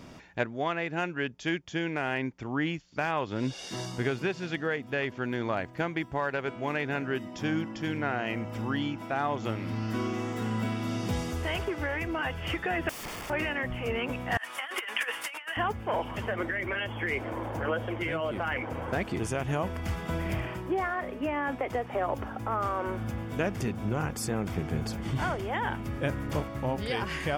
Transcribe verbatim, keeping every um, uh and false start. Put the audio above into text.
at one eight hundred two two nine three thousand, because this is a great day for new life. Come be part of it, one eight hundred two two nine three thousand. Thank you very much. You guys are quite entertaining and interesting and helpful. You have a great ministry. I listen to you Thank all you. the time. Thank you. Does that help? Yeah, yeah, that does help. Um, that did not sound convincing. Oh, yeah. Uh, oh, okay. Yeah.